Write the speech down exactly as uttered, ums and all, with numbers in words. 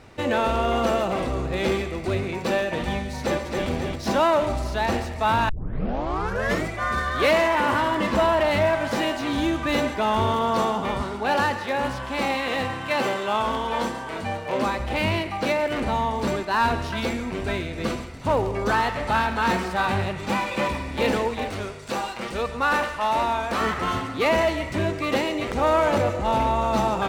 Oh, hey, the way that I used to be so satisfied. Yeah, honey, but ever since you've been gone, well, I just can't get along. Oh, I can't get along without you, baby. Hold right by my side. You know you took, took my heart. Yeah, you took it and you tore it apart.